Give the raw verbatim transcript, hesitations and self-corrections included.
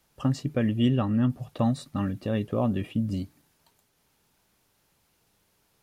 Principale ville en importance dans le territoire de Fidji.